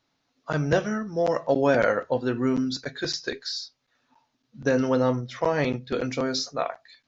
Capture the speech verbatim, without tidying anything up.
I'm never more aware of the room's acoustics than when I'm trying to enjoy a snack.